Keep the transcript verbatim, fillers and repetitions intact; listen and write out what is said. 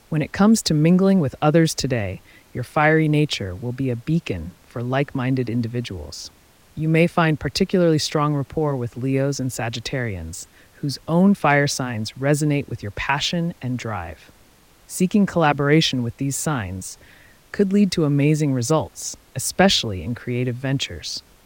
When it comes to mingling with others today, your fiery nature will be a beacon for like-minded individuals. You may find particularly strong rapport with Leos and Sagittarians, whose own fire signs resonate with your passion and drive. Seeking collaboration with these signs could lead to amazing results, especially in creative ventures.